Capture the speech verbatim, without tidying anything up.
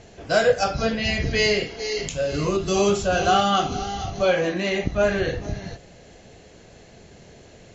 दर अपने पे दरूदो सलाम पढ़ने पर